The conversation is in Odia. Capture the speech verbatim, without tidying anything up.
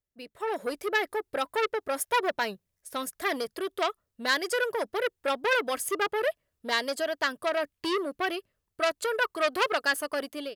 ବିଫଳ ହୋଇଥିବା ଏକ ପ୍ରକଳ୍ପ ପ୍ରସ୍ତାବ ପାଇଁ ସଂସ୍ଥା ନେତୃତ୍ୱ ମ୍ୟାନେଜରଙ୍କ ଉପରେ ପ୍ରବଳ ବର୍ଷିବା ପରେ ମ୍ୟାନେଜର ତାଙ୍କର ଟିମ୍ ଉପରେ ପ୍ରଚଣ୍ଡ କ୍ରୋଧ ପ୍ରକାଶ କରିଥିଲେ।